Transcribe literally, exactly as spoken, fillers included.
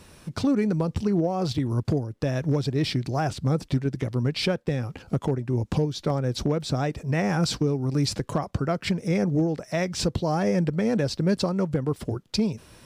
including the monthly W A S D report that wasn't issued last month due to the government shutdown. According to a post on its website, N A S will release the crop production and world ag supply and demand estimates on November fourteenth.